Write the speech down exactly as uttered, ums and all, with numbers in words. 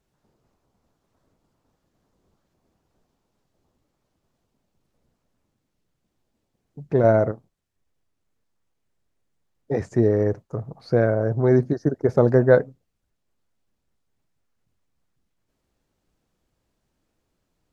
Claro, es cierto. O sea, es muy difícil que salga. ca-